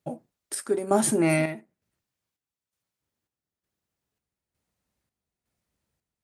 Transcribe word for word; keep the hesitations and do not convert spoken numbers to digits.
お、作りますね。